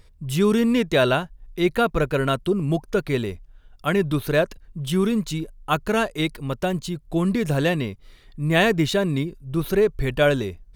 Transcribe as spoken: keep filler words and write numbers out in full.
ज्युरींनी त्याला एका प्रकरणातून मुक्त केले आणि दुसऱ्यात ज्युरींची अकरा एक मतांची कोंडी झाल्याने न्यायाधीशांनी दुसरे फेटाळले.